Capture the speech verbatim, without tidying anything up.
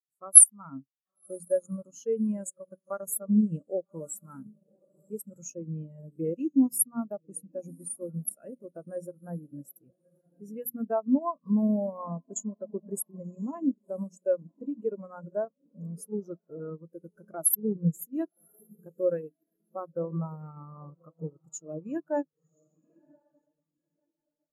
во сна. То есть даже нарушение, скажем так, парасомнии около сна. Есть нарушение биоритмов сна, допустим, даже бессонница, а это вот одна из разновидностей. Известно давно, но почему такое пристальное внимание? Потому что триггером иногда служит вот этот как раз лунный свет, который падал на какого-то человека.